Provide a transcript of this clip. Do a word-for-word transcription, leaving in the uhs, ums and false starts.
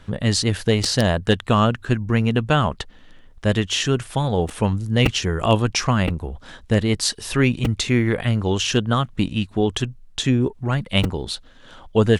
as if they said that God could bring it about, that it should follow from the nature of a triangle, that its three interior angles should not be equal to two right angles, or that